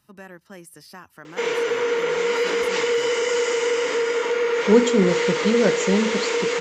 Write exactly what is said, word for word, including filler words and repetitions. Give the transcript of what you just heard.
A better place to shop for Mother's Day. Очень наступила центр